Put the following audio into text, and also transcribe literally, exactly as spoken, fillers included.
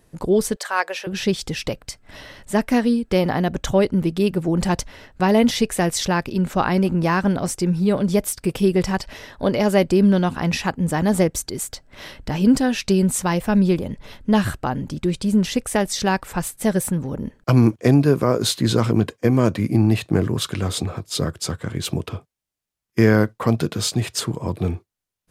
große tragische Geschichte steckt. Zachary, der in einer betreuten W G gewohnt hat, weil ein Schicksalsschlag ihn vor einigen Jahren aus dem Hier und Jetzt gekegelt hat und er seitdem nur noch ein Schatten seiner selbst ist. Dahinter stehen zwei Familien, Nachbarn, die durch diesen Schicksalsschlag fast zerrissen wurden. Am Ende war es die Sache mit Emma, die ihn nicht mehr losgelassen hat, sagt Zacharys Mutter. Er konnte das nicht zuordnen.